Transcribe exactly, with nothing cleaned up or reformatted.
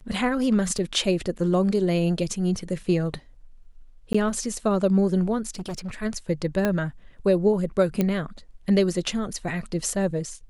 but how he must have chafed at the long delay in getting into the field. He asked his father more than once to get him transferred to Burma, where war had broken out, and there was a chance for active service.